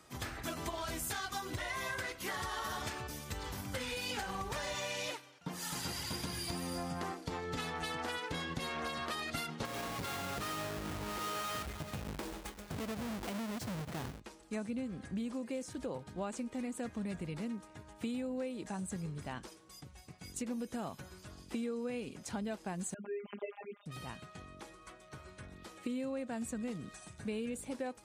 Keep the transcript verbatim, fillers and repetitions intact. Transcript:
The Voice of America, V O A. 여러분 안녕하십니까? 여기는 미국의 수도 워싱턴에서 보내드리는 V O A 방송입니다. 지금부터 V O A 저녁 방송을 시작하겠습니다. V O A 방송은 매일 새벽